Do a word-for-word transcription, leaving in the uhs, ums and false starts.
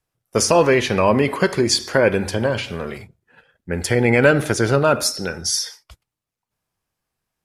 The Salvation Army quickly spread internationally, maintaining an emphasis on abstinence.